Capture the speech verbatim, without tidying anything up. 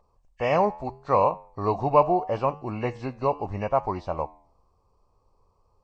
তেওঁৰ পুত্ৰ ৰঘু বাবু এজন উল্লেখযোগ্য অভিনেতা পৰিচালক।